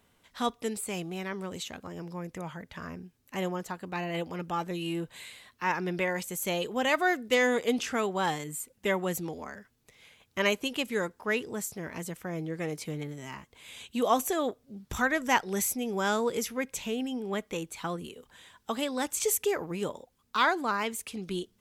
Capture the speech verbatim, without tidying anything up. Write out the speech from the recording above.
help them say, man, I'm really struggling. I'm going through a hard time. I didn't want to talk about it. I didn't want to bother you. I, I'm embarrassed to say. Whatever their intro was, there was more. And I think if you're a great listener as a friend, you're going to tune into that. You also, part of that listening well is retaining what they tell you. Okay, let's just get real. Our lives can be